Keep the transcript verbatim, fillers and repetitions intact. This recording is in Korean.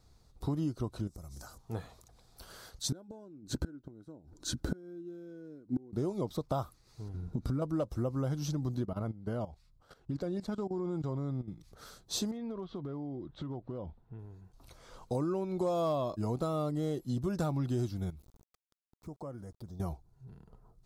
불이 그렇길 바랍니다. 네. 지난번 집회를 통해서 집회에 뭐 내용이 없었다. 음. 뭐 블라블라 블라블라 해주시는 분들이 많았는데요. 일단 일 차적으로는 저는 시민으로서 매우 즐겁고요. 음. 언론과 여당의 입을 다물게 해주는 효과를 냈거든요. 음.